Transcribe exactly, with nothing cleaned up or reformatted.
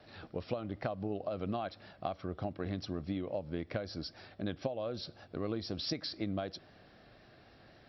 were flown to Kabul overnight after a comprehensive review of their cases. And it follows the release of six inmates